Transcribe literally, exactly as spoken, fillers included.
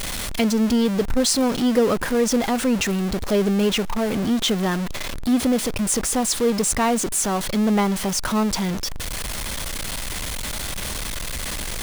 And indeed, the personal ego occurs in every dream to play the major part in each of them, even if it can successfully disguise itself in the manifest content.